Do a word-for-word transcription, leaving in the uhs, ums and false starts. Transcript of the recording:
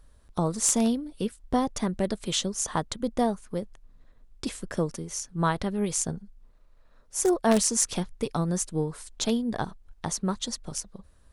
All the same, if bad-tempered officials had to be dealt with, difficulties might have arisen. Still Ursus kept the honest wolf chained up as much as possible.